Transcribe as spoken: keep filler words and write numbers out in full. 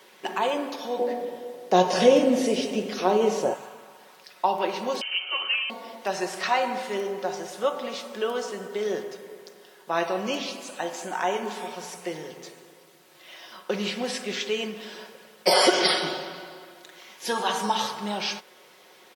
Ein Eindruck, da drehen sich die Kreise. Aber ich muss sagen, das ist kein Film, das ist wirklich bloß ein Bild. Weiter nichts als ein einfaches Bild. Und ich muss gestehen, sowas macht mir Spaß.